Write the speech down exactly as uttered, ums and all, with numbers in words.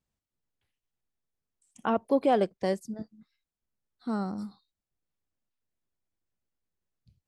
आपको क्या लगता है इसमें? हाँ।